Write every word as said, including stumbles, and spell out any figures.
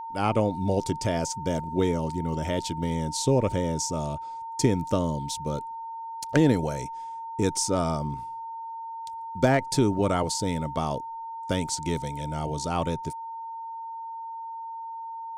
I don't multitask that well. You know, the Hatchet Man sort of has uh, ten thumbs. But anyway, it's um, back to what I was saying about Thanksgiving. And I was out at the